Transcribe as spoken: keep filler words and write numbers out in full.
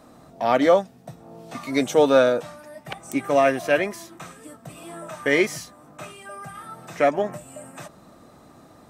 audio. You can control the equalizer settings, bass, treble,